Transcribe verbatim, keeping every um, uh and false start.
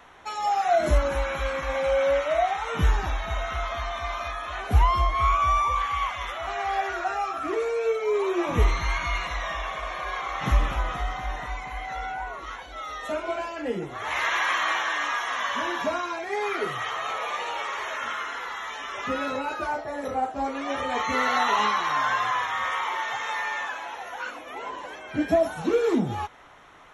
Samburani, Mujani, Telerata, Teleratoni, Retera. Because you